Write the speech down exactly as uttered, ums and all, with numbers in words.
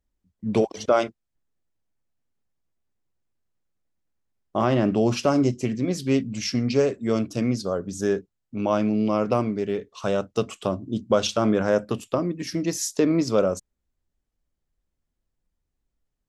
Doğuştan aynen doğuştan getirdiğimiz bir düşünce yöntemimiz var. Bizi maymunlardan beri hayatta tutan, ilk baştan beri hayatta tutan bir düşünce sistemimiz var aslında.